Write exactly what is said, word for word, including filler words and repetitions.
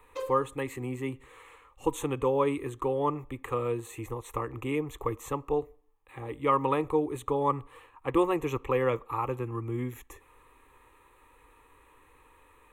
first, nice and easy. Hudson-Odoi is gone because he's not starting games, quite simple. Uh, Yarmolenko is gone. I don't think there's a player I've added and removed